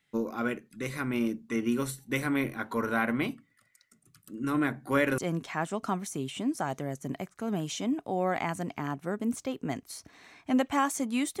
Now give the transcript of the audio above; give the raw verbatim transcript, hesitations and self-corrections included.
A ver, déjame, te digo, déjame acordarme. No me acuerdo. In casual conversations, either as an exclamation or as an adverb in statements. In the past, it used to